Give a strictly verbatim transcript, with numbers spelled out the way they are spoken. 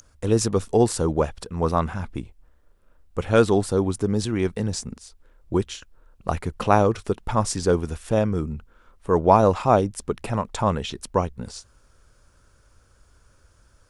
Elizabeth also wept and was unhappy, but hers also was the misery of innocence, which, like a cloud that passes over the fair moon, for a while hides but cannot tarnish its brightness.